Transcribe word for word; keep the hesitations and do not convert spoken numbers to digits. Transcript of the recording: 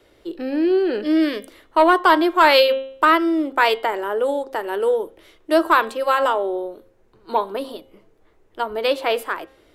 อืมอืมเพราะว่าตอนที่พลอยปั้นไปแต่ละลูกแต่ละลูกด้วยความที่ว่าเรามองไม่เห็นเราไม่ได้ใช้สาย